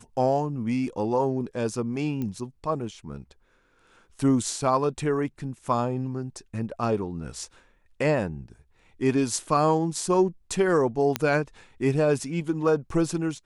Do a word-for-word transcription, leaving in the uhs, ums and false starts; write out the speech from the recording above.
ennui alone as a means of punishment, through solitary confinement and idleness, and it is found so terrible that it has even led prisoners